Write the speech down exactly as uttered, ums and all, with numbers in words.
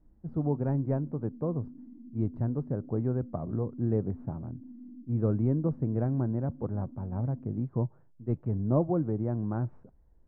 Hubo gran llanto de todos, y echándose al cuello de Pablo le besaban, y doliéndose en gran manera por la palabra que dijo, de que no volverían más